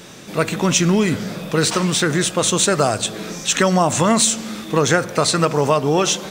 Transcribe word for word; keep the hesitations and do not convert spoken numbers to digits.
para que continue prestando serviço para a sociedade. Acho que é um avanço, o projeto que está sendo aprovado hoje,